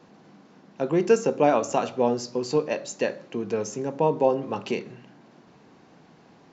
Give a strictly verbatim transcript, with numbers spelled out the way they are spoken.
A greater supply of such bonds also adds depth to the Singapore bond market